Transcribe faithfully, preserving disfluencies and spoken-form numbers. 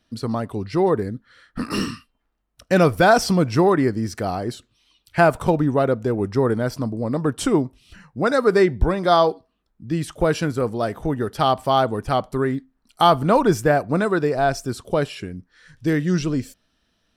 to Michael Jordan. And a vast majority of these guys have Kobe right up there with Jordan. That's number one. Number two, whenever they bring out these questions of like who are your top five or top three, I've noticed that whenever they ask this question, they're usually